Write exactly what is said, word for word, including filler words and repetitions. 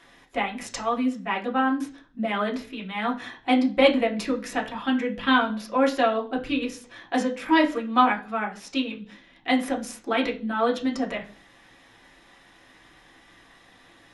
Thanks to all these vagabonds, male and female, and beg them to accept a hundred pounds or so apiece as a trifling mark of our esteem, and some slight acknowledgment of their